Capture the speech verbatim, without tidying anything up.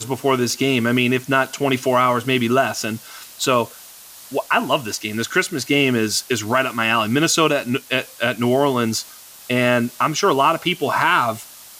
before this game. I mean, if not twenty-four hours, maybe less. And so well, I love this game. This Christmas game is is right up my alley. Minnesota at, at, at New Orleans, and I'm sure a lot of people have